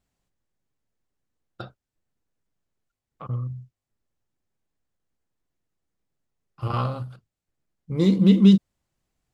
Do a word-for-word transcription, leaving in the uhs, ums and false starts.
Ah, ah. Me, me, me